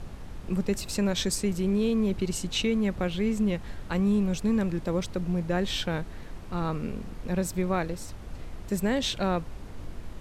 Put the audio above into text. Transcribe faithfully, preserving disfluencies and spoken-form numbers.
вот эти все наши соединения, пересечения по жизни, они нужны нам для того, чтобы мы дальше э, развивались. Ты знаешь, э,